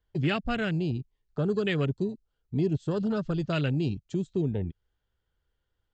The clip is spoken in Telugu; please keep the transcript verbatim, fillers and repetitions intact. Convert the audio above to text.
వ్యాపారాన్ని కనుగొనే వరకు మీరు శోధన ఫలితాలన్నీ చూస్తూ ఉండండి.